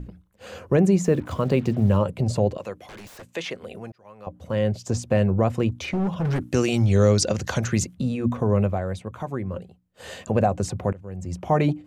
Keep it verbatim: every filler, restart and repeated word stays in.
Renzi said Conte did not consult other parties sufficiently when drawing up plans to spend roughly two hundred billion euros of the country's E U coronavirus recovery money. And without the support of Renzi's party,